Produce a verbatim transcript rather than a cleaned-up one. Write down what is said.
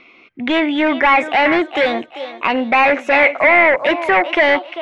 give you guys anything. And Belle said, oh, it's okay.